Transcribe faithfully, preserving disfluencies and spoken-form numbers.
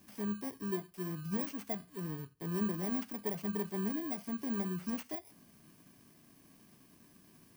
Gente, lo que Dios está eh, poniendo ya en nuestro corazón, pero también en la gente manifiesta